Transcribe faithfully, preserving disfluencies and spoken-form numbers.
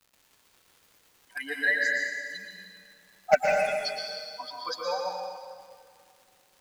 talleres y artículos. Por supuesto,